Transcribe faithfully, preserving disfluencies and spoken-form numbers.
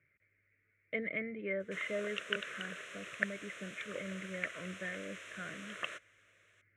In India, the show is broadcast by Comedy Central India on various times.